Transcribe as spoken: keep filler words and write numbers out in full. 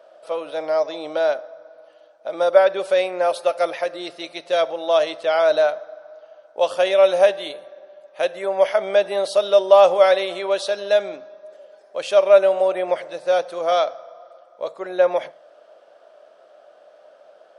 فوزا عظيما. أما بعد، فإن أصدق الحديث كتاب الله تعالى، وخير الهدي هدي محمد صلى الله عليه وسلم، وشر الأمور محدثاتها، وكل محدث